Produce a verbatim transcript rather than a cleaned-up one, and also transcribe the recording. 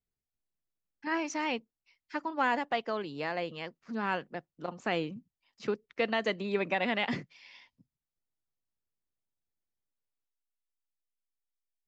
ใช่ใช่ถ้าคุณวาถ้าไปเกาหลีอะไรอย่างเงี้ยคุณวาแบบลองใส่ชุดก็น่าจะดีเหมือนกันนะคะเนี่ย